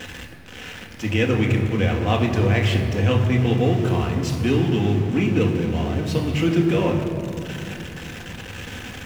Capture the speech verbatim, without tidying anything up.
Together we can put our love into action to help people of all kinds build or rebuild their lives on the truth of God.